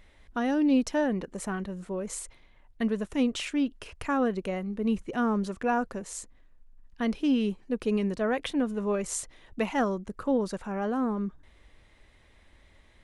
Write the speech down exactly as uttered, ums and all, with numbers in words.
I only turned at the sound of the voice, and with a faint shriek cowered again beneath the arms of Glaucus, and he, looking in the direction of the voice, beheld the cause of her alarm.